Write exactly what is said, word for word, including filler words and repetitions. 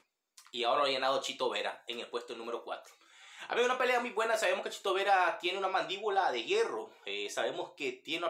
Y ahora lo ha llenado Chito Vera en el puesto número cuatro. A mí una pelea muy buena. Sabemos que Chito Vera tiene una mandíbula de hierro. Eh, sabemos que tiene